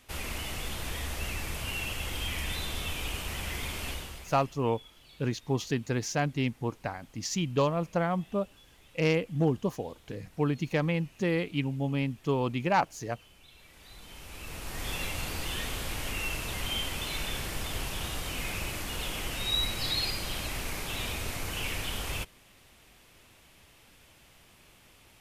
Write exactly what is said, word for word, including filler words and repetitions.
Altre risposte interessanti e importanti. Sì, Donald Trump è molto forte politicamente in un momento di grazia.